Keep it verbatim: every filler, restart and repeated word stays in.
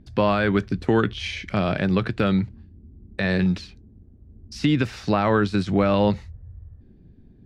by with the torch uh, and look at them and see the flowers as well.